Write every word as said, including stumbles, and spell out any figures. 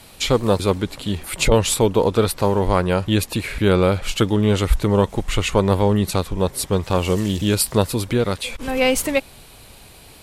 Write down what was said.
Potrzebne zabytki wciąż są do odrestaurowania. Jest ich wiele, szczególnie, że w tym roku przeszła nawałnica tu nad cmentarzem i jest na co zbierać. No ja jestem jak